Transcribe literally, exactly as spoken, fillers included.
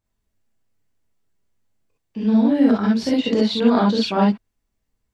No, I'm so traditional. I'll just write